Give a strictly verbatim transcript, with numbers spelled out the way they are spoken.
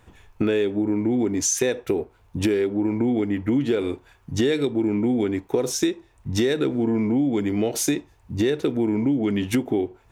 nayi e ɓuru ndu woni setto, joyi e ɓuru ndu woni duujal, jeega ɓuru ndu woni korse, jeeɗa ɓuru ndu woni mokse, jeeta ɓuru ndu woni juko,